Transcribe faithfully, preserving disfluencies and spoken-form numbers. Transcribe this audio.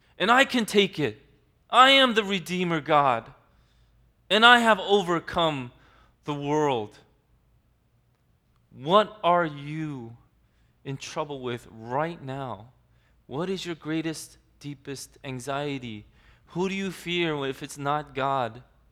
and I can take it. I am the Redeemer God, and I have overcome the world. What are you in trouble with right now? What is your greatest, deepest anxiety? Who do you fear if it's not God?